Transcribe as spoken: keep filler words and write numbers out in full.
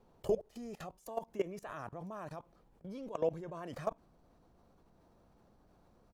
ทุกที่ครับซอกเตียงนี่สะอาดมากๆครับยิ่งกว่าโรงพยาบาลอีกครับ